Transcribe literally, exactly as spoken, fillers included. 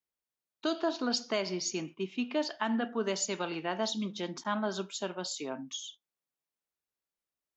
Totes les tesis científiques han de poder ser validades mitjançant les observacions.